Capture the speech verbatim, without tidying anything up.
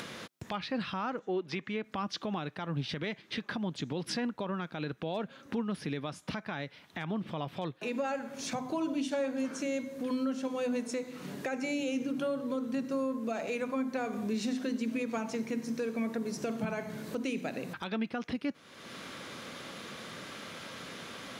পাশের হার ও জিপিএ পাঁচ কমার কারণ হিসেবে শিক্ষামন্ত্রী বলছেন করোনাকালের পর পূর্ণ সিলেবাস থাকায় এমন ফলাফল। এবার সকল বিষয় হয়েছে, পূর্ণ সময় হয়েছে, কাজেই এই দুটোর মধ্যে তো এরকম একটা, বিশেষ করে জিপিএ পাঁচের ক্ষেত্রে তো এরকম একটা বিস্তর ফারাক হতেই পারে। আগামীকাল থেকে